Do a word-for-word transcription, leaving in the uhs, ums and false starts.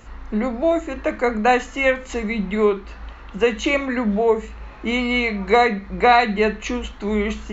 Любовь — это когда сердце ведет. Зачем любовь? Или гадят, чувствуешь